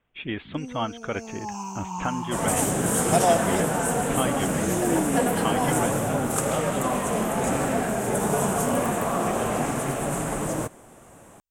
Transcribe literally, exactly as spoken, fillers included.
She is sometimes credited as Tangerine, Tangerine, Tangerine.